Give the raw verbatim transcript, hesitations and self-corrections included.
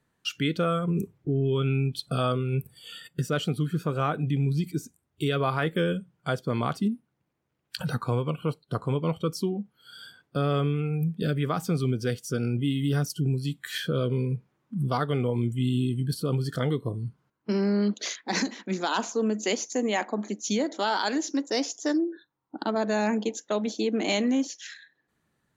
später. Und ähm, es sei schon so viel verraten, die Musik ist eher bei Heike als bei Martin. Da kommen wir aber noch, da kommen wir aber noch dazu. Ähm, ja, wie war es denn so mit sechzehn? Wie, wie hast du Musik ähm, wahrgenommen? Wie, wie bist du an Musik rangekommen? Mm, wie war es so mit sechzehn? Ja, kompliziert war alles mit sechzehn, aber da geht's, glaube ich, jedem ähnlich.